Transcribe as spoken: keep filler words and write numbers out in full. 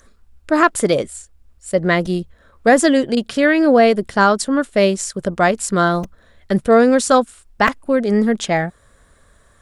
"Perhaps it is," said Maggie, resolutely clearing away the clouds from her face with a bright smile and throwing herself backward in her chair.